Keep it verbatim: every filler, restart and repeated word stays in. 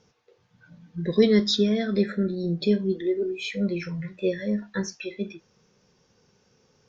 Brunetière défendit une théorie de l'évolution des genres littéraires inspirée des